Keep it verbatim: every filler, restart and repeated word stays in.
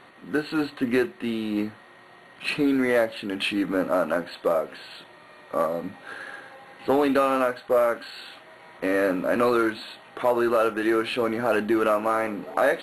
This is to get the Chain Reaction achievement on Xbox. Um, it's only done on Xbox, and I know there's probably a lot of videos showing you how to do it online. I actually